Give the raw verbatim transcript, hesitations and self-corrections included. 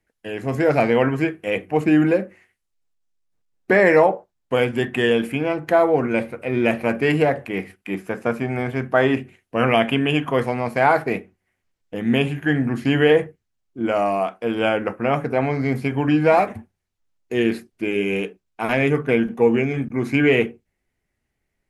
Eso sí, o sea, debo decir, es posible, pero pues de que al fin y al cabo la, est- la estrategia que, que se está haciendo en ese país, por ejemplo, aquí en México eso no se hace. En México inclusive la, la- los problemas que tenemos de inseguridad, este, han hecho que el gobierno inclusive